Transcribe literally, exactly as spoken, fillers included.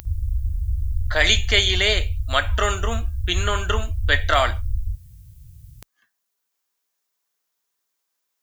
கழிக்கையிலே மற்றொன்றும் பின்னொன்றும் பெற்றாள்.